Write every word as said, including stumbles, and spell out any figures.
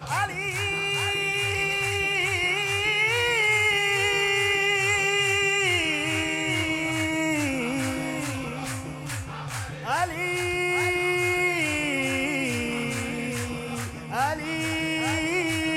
علي علي علي